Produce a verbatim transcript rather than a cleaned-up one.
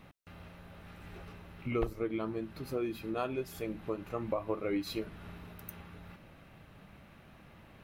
Los reglamentos adicionales se encuentran bajo revisión.